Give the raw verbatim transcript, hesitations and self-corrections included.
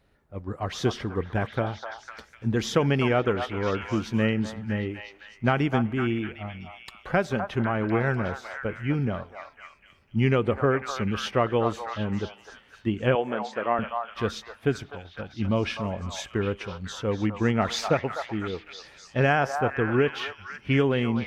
uh, our sister Rebecca, and there's so many others, Lord, whose names may not even be um, present to my awareness, but you know. You know the hurts and the struggles and the, the ailments that aren't just physical, but emotional and spiritual. And so we bring ourselves to you and ask that the rich healing